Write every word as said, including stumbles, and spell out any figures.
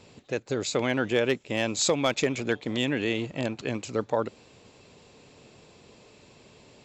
that they're so energetic and so much into their community and into their part of